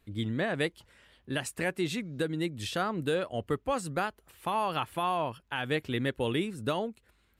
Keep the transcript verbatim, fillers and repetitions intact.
guillemets, avec la stratégie de Dominique Ducharme de on peut pas se battre fort à fort avec les Maple Leafs, donc